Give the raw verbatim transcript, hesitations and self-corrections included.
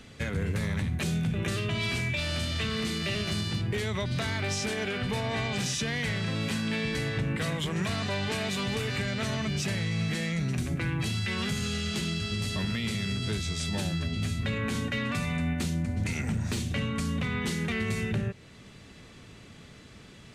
Everybody said it was a shame, 'cause her mama was a wicked on a chain gang, a mean, vicious woman.